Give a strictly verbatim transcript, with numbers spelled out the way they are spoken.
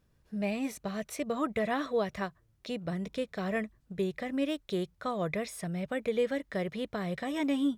मैं इस बात से बहुत डरा हुआ था कि बंद के कारण बेकर मेरे केक का ऑर्डर समय पर डिलीवर कर भी पाएगा या नहीं।